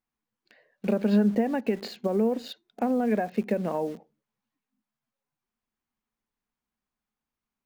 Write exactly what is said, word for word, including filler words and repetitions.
Representem aquests valors en la gràfica nou.